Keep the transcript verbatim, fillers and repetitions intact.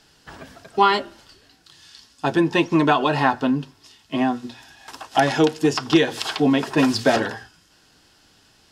What? I've been thinking about what happened, and I hope this gift will make things better.